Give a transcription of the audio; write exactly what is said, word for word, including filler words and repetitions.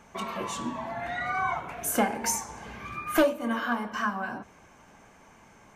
Education. Sex. Faith in a higher power.